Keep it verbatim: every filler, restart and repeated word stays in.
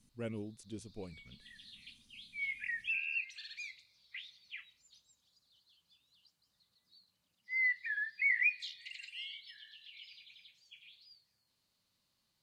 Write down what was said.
Reynolds' disappointment.